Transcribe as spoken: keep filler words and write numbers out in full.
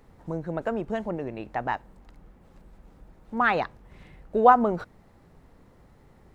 มึงคือมันก็มีเพื่อนคนอื่นอีกแต่แบบไม่อ่ะกูว่ามึง